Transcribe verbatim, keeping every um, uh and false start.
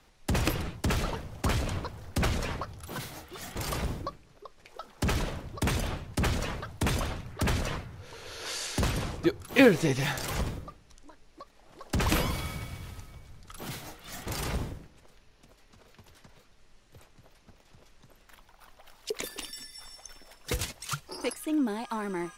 You irritated. Fixing my armor.